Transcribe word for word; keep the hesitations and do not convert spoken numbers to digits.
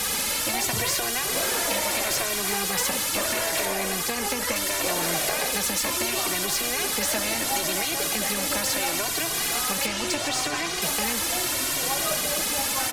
en esa persona, pero porque no sabe lo que va a pasar. Yo espero que el denunciante tenga la voluntad, la sensatez y la lucidez de saber dirimir entre un caso y el otro, porque hay muchas personas que están